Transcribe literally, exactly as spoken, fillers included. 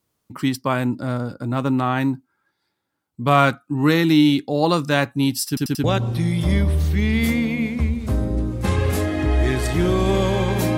increased by an, uh, another nine. But really, all of that needs to... to what do you feel is your...